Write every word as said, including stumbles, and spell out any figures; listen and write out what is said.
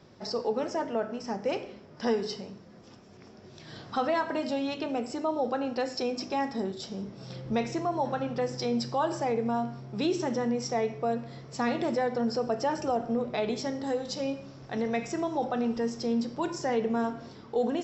ચારસો ઓગણસાઠ લોટની સાથે થયું છે. હવે આપણે જોઈએ કે મેક્સિમમ ઓપન ઇન્ટરેસ્ટ ચેન્જ ક્યાં થયું છે. Maximum open interest change call સાઇડમાં વીસ હજારની સ્ટ્રાઇક પર સાઠ હજાર ત્રણસો પચાસ લોટનું એડિશન થયું છે અને maximum open interest change put સાઇડમાં ઓગણીસ